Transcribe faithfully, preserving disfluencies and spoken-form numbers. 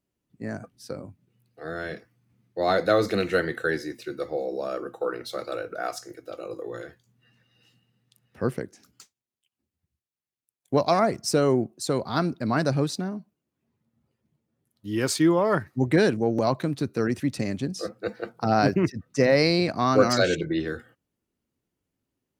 Yeah, so All right. Well, I, that was going to drive me crazy through the whole uh, recording, so I thought I'd ask and get that out of the way. perfect. Well, all right. So so I'm am I the host now? Yes, you are. Well, good. Well, welcome to thirty-three Tangents. Uh, today on We're our excited sh to be here.